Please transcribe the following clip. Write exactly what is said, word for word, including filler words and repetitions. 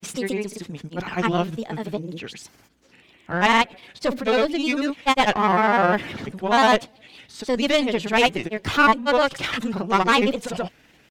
But I love the Avengers. All right? So for those of you that are, like, what? So the Avengers, right? They're comic books, live, it's a